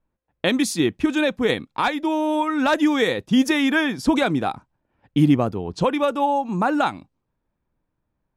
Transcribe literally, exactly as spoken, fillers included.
엠비씨 표준 에프엠 아이돌 라디오의 디제이를 소개합니다. 이리 봐도 저리 봐도 말랑.